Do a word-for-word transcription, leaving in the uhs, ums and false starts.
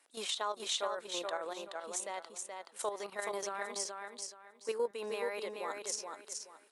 You shall be sure of me, darling, he said, folding her in his arms. We will be married at once.